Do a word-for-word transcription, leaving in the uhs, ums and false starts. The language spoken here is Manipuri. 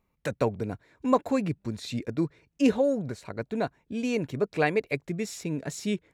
ꯇꯧꯗꯅ ꯃꯈꯣꯏꯒꯤ ꯄꯨꯟꯁꯤ ꯑꯗꯨ ꯏꯍꯧꯗ ꯁꯥꯒꯠꯇꯨꯅ ꯂꯦꯟꯈꯤꯕ ꯀ꯭ꯂꯥꯏꯃꯦꯠ ꯑꯦꯛꯇꯤꯕꯤꯁꯠꯁꯤꯡ ꯑꯁꯤ